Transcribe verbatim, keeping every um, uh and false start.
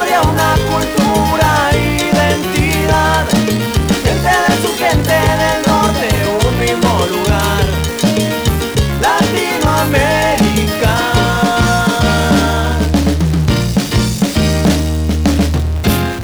una cultura, identidad, gente de su gente del norte, un mismo lugar, Latinoamérica.